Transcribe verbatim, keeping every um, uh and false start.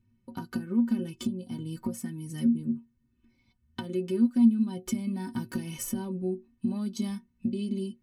Akaruka lakini alikosa mizabibu. Aligeuka nyuma tena akahesabu moja, mbili,